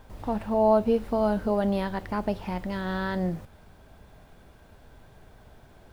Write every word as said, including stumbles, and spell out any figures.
ขอโทษพี่เฟิร์นคือวันนี้กัดก้าวไปแคสงาน